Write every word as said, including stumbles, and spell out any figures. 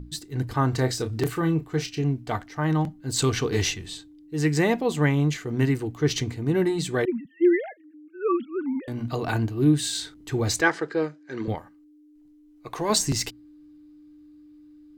in the context of differing Christian doctrinal and social issues. His examples range from medieval Christian communities writing in Al-Andalus to West Africa and more. Across these